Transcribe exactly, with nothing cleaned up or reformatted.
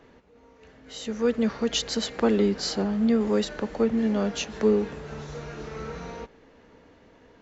сегодня хочется спалиться невой спокойной ночи был